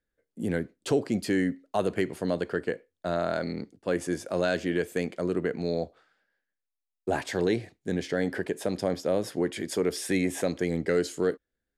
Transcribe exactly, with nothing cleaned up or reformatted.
you know, talking to other people from other cricket um, places allows you to think a little bit more laterally than Australian cricket sometimes does, which it sort of sees something and goes for it.